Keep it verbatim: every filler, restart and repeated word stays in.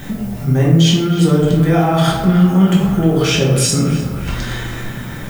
Menschen sollten wir achten und hochschätzen.